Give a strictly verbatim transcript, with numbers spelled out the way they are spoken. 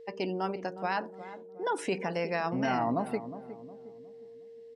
aquele nome tatuado, não fica legal, né? Não, não fica.